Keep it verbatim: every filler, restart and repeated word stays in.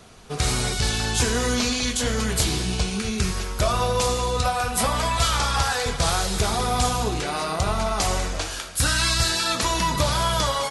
知一知己，狗懒从来伴羔羊。